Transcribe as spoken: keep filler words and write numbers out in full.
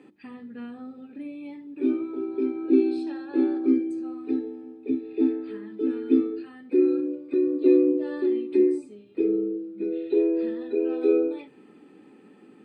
หากเราเรียนรู้วิชาอดทนหากเราผ่านพ้นย่อมได้ทุกสิ่งหากเราไม่